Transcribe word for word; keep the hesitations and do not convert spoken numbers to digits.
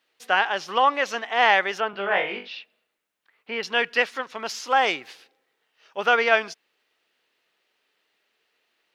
that as long as an heir is underage, he is no different from a slave, although he owns